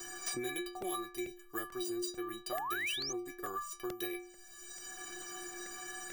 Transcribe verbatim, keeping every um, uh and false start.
Minute quantity represents the retardation of the Earth per day.